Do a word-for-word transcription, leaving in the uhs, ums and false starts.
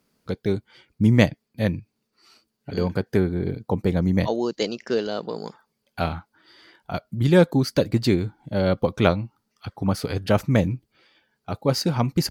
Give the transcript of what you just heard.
kata Mimet kan. Ada hmm. orang kata compare dengan Mimet. Power technical lah apa mah. Ah, uh, bila aku start kerja uh, Port Klang, aku masuk as draftman, aku rasa hampir